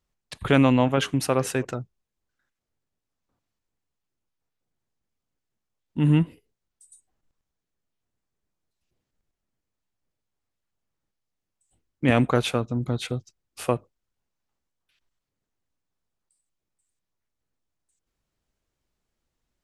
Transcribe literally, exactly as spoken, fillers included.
Tipo, querendo ou não, vais começar a aceitar. Uhum. É, é um bocado chato, é um bocado chato. De facto.